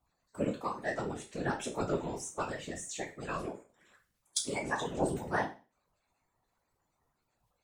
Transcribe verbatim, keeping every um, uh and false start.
krótką wiadomość, która przykładowo składa się z trzech wyrazów. Jak zacząć rozmowę?